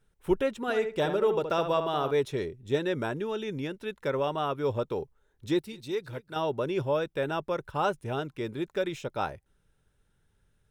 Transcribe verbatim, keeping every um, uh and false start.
ફૂટેજમાં એક કૅમેરો બતાવવામાં આવે છે જેને મેન્યુઅલી નિયંત્રિત કરવામાં આવ્યો હતો જેથી જે ઘટનાઓ બની હોય તેના પર ખાસ ધ્યાન કેન્દ્રિત કરી શકાય.